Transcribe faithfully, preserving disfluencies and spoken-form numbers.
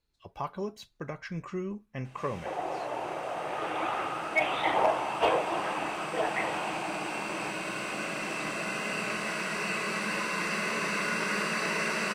Apocalypse production crew and Chromix.